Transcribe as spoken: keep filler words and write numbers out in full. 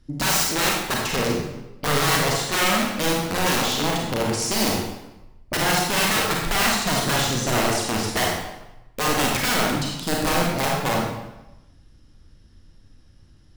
That's right, actually. It had a strong inclination for receive, but as Father opposed his much zealous respect, in return to keep on therefore.